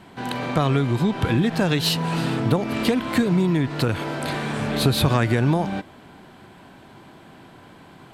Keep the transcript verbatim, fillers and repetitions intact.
par le groupe Letari dans quelques minutes. Ce sera également